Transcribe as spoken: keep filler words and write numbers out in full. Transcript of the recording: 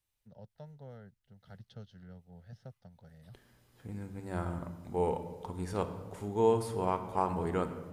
어떤 걸 좀 가르쳐 주려고 했었던 거예요? 저희는 그냥 뭐 거기서 국어, 수학, 과학 뭐 이런